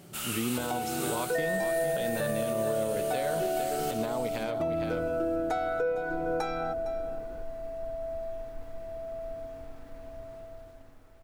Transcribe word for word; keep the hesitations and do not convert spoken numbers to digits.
V-mount locking, and then in rail right there, and now we have we have